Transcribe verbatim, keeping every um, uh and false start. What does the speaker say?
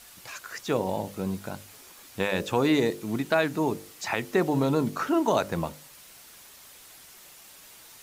다 크죠. 그러니까 예 저희 우리 딸도 잘 때 보면은 크는 것 같아 막.